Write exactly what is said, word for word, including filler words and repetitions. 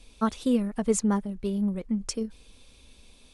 not hear of his mother being written to.